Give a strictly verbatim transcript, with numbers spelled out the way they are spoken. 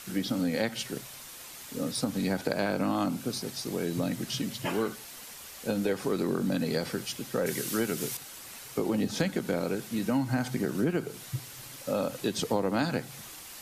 to be something extra, you know, something you have to add on because that's the way language seems to work. And therefore there were many efforts to try to get rid of it. But when you think about it, you don't have to get rid of it. Uh, it's automatic.